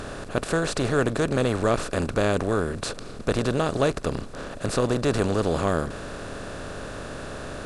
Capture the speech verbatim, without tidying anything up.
At first he heard a good many rough and bad words, but he did not like them, and so they did him little harm.